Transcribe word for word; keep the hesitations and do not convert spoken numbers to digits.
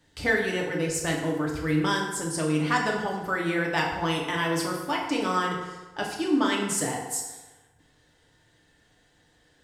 care unit where they spent over three months. And so we'd had them home for a year at that point, and I was reflecting on a few mindsets